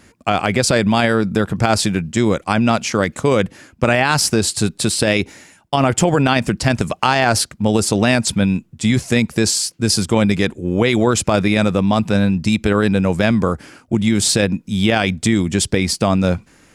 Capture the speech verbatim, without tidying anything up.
I, I guess I admire their capacity to do it. I'm not sure I could, but I asked this to to say, on October ninth or tenth, if I ask Melissa Lantsman, do you think this this is going to get way worse by the end of the month and then deeper into November? Would you have said, yeah, I do, just based on the